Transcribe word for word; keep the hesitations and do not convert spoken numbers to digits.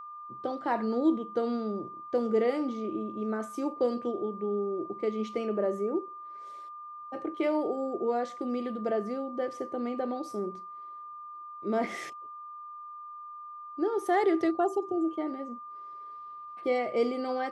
tão carnudo, tão, tão grande e, e macio quanto o, do, o que a gente tem no Brasil. É porque eu, eu, eu acho que o milho do Brasil deve ser também da Monsanto. Mas, não, sério, eu tenho quase certeza que é mesmo. Que é, ele não é